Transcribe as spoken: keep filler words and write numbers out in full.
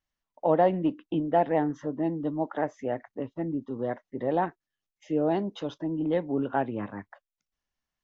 Oraindik indarrean zeuden demokraziak defenditu behar zirela zioen txostengile bulgariarrak.